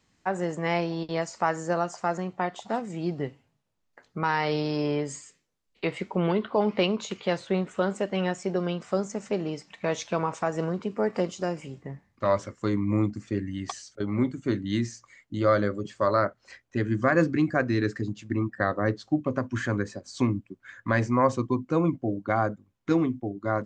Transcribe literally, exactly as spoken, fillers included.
Fases, né? E as fases elas fazem parte da vida. Mas eu fico muito contente que a sua infância tenha sido uma infância feliz, porque eu acho que é uma fase muito importante da vida. Nossa, foi muito feliz, foi muito feliz. E olha, eu vou te falar, teve várias brincadeiras que a gente brincava. Ai, desculpa estar puxando esse assunto, mas nossa, eu tô tão empolgado, tão empolgado.